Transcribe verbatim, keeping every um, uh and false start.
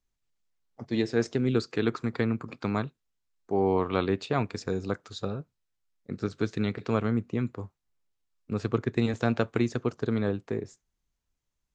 Tú ya sabes que a mí los Kellogg's me caen un poquito mal por la leche, aunque sea deslactosada. Entonces pues tenía que tomarme mi tiempo. No sé por qué tenías tanta prisa por terminar el test.